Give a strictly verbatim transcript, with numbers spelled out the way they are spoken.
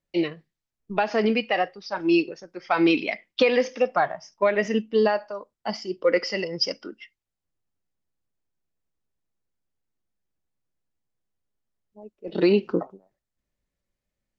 Cena. Vas a invitar a tus amigos, a tu familia. ¿Qué les preparas? ¿Cuál es el plato así por excelencia tuyo? Ay, qué rico.